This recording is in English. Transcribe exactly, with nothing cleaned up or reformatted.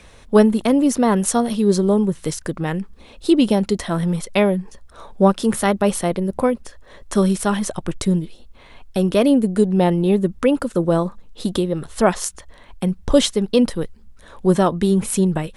When the envious man saw that he was alone with this good man, he began to tell him his errand, walking side by side in the court, till he saw his opportunity, and getting the good man near the brink of the well, he gave him a thrust, and pushed him into it, without being seen by